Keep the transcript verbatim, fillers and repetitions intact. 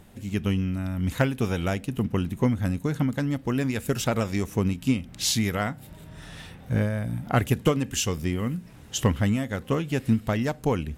Και τον uh, Μιχάλη το Δελάκη, τον πολιτικό μηχανικό, είχαμε κάνει μια πολύ ενδιαφέρουσα ραδιοφωνική σειρά ε, αρκετών επεισοδίων στον Χανιά εκατό για την παλιά πόλη.